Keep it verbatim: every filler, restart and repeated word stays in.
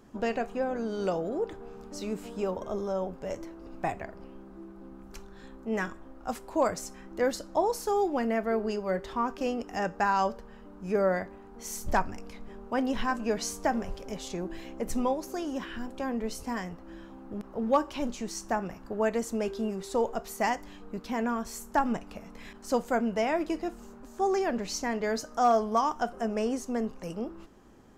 bit of your load so you feel a little bit better. Now, of course, there's also whenever we were talking about your stomach. When you have your stomach issue, it's mostly you have to understand what can't you stomach? What is making you so upset you cannot stomach it? So from there, you can fully understand there's a lot of amazement thing